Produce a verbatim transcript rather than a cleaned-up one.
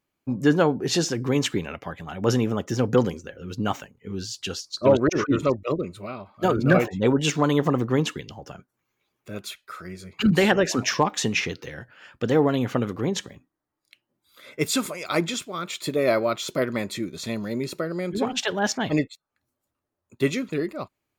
There's no, it's just a green screen on a parking lot. It wasn't even like, there's no buildings there. There was nothing. It was just. Oh, was really? Trees. There's no buildings. Wow. No, there's nothing. They were just running in front of a green screen the whole time. That's crazy. That's they had like so some trucks and shit there, but they were running in front of a green screen. It's so funny. I just watched today, I watched Spider-Man two, the Sam Raimi Spider-Man two. I watched it last night. And it's, did you? There you go.